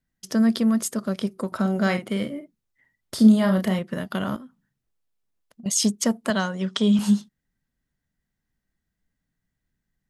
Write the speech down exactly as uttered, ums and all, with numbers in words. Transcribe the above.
人の気持ちとか結構考えて気に病むタイプだから、知っちゃったら余計に